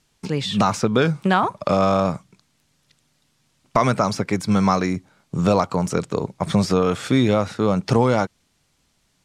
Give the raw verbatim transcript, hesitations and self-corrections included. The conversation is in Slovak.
myslíš? Na sebe? No. Uh, pamätám sa, keď sme mali veľa koncertov. A som sa, fíha, fíha, trojak.